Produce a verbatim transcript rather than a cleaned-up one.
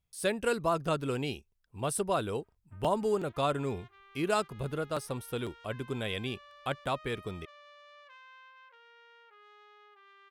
Central బాగ్దాద్లోని మసబాలో bomb ఉన్న కారును Iraq భద్రతా సంస్థలు అడ్డుకున్నాయని అట్టా పేర్కొంది.